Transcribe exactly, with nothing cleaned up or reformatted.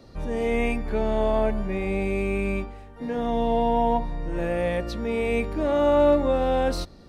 Think on me, no, let me go astray.